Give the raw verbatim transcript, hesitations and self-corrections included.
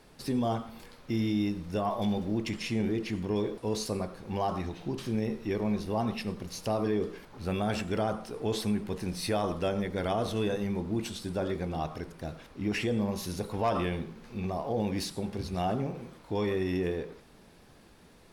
i da omogući čim veći broj ostanak mladih u Kutini, jer oni zvanično predstavljaju za naš grad osnovni potencijal daljnjega razvoja i mogućnosti daljega napretka. Još jednom vam se zahvaljujem na ovom visokom priznanju koje je